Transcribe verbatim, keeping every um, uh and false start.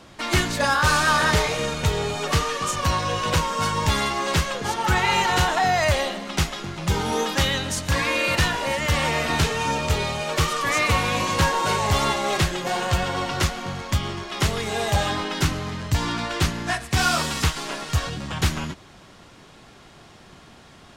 You try. Straight ahead, moving straight ahead, straight ahead in love. Oh yeah, let's go.